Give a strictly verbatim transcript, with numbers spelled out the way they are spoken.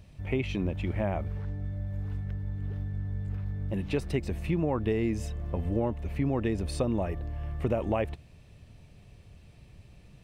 anticipation that you have. And it just takes a few more days of warmth, a few more days of sunlight for that life to